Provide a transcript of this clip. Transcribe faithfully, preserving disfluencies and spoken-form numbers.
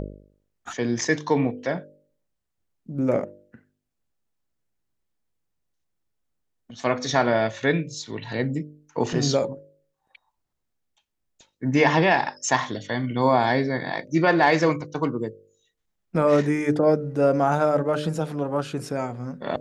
في السيت كوم وبتاع؟ لا. متفرجتش على فريندز والحاجات دي؟ اوفيس؟ لا. دي حاجة سهلة، فاهم؟ اللي هو عايزة دي بقى اللي عايزة وانت بتاكل بجد. اه، دي تقعد معاها أربعة وعشرين ساعة في ال أربعة وعشرين ساعة، فاهم.